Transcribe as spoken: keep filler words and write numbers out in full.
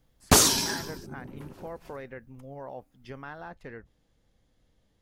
Some added and incorporated more of Jamala territory.